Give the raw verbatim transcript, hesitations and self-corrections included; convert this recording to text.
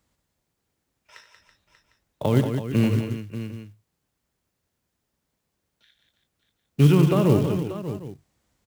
얼, 음, 음, 음. 요즘은 따로.